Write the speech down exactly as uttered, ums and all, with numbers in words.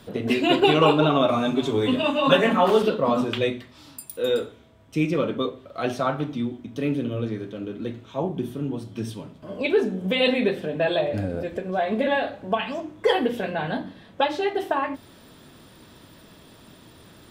How was the process? Like, uh, I'll start with you. Like, how different was this one? It was very different. Very different. But the fact